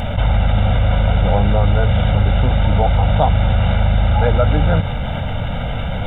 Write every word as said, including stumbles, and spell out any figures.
Le lendemain même, ce sont des choses qui vont ensemble. Mais la deuxième